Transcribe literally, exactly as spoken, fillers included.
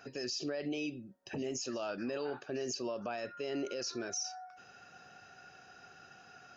The Sredni Peninsula, Middle Peninsula by a thin isthmus.